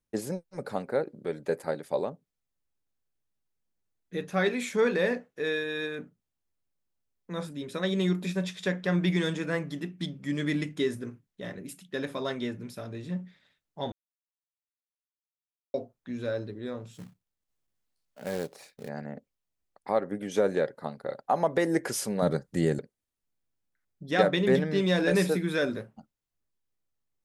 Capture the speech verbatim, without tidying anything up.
İzin mi kanka böyle detaylı falan? Detaylı şöyle e, nasıl diyeyim sana, yine yurt dışına çıkacakken bir gün önceden gidip bir günübirlik gezdim. Yani İstiklal'e falan gezdim sadece. Ama çok güzeldi, biliyor musun? Evet yani harbi güzel yer kanka. Ama belli kısımları diyelim. Ya Ya benim gittiğim benim yerlerin hepsi mesela güzeldi.